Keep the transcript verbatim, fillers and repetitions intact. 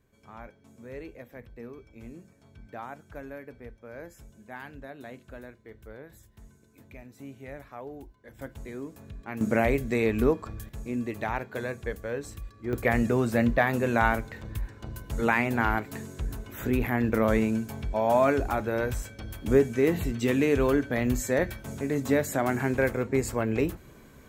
are very effective in dark colored papers than the light colored papers. You can see here how effective and bright they look in the dark colored papers. You can do Zentangle art, line art, freehand drawing, all others with this Gelly Roll pen set. It is just seven hundred rupees only.